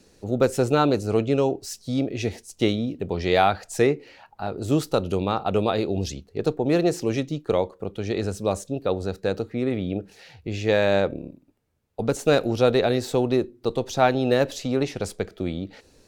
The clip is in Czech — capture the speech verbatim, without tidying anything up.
vůbec seznámit s rodinou s tím, že chtějí, nebo že já chci, a zůstat doma a doma i umřít. Je to poměrně složitý krok, protože i ze vlastní kauze v této chvíli vím, že obecné úřady ani soudy toto přání nepříliš respektují.